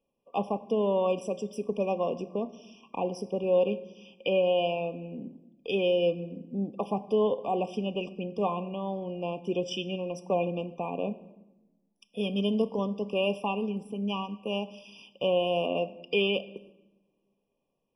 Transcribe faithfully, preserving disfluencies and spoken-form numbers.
ho fatto il socio psicopedagogico alle superiori e, e ho fatto alla fine del quinto anno un tirocinio in una scuola alimentare e mi rendo conto che fare l'insegnante eh, e